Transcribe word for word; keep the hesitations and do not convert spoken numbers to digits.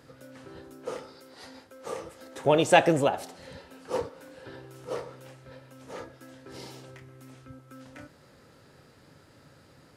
twenty seconds left.